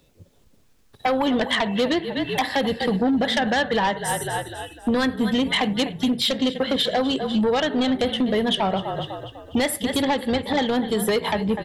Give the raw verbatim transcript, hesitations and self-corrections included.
اول ما اتحجبت اخدت هجوم بشع بقى، بالعكس ان هو انت ليه اتحجبتي، انت شكلك وحش قوي، بمجرد ان هي ما كانتش مبينه شعرها. ناس كتير هاجمتها اللي هو انت ازاي اتحجبتي.